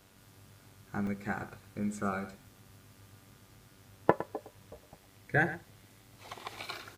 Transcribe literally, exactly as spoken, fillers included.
and the cab inside. Okay?